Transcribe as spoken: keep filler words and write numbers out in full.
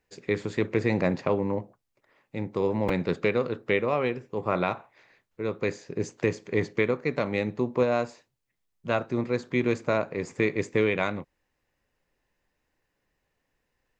eso siempre se engancha a uno en todo momento. Espero, espero, a ver, ojalá, pero pues este, es- espero que también tú puedas darte un respiro esta, este, este verano.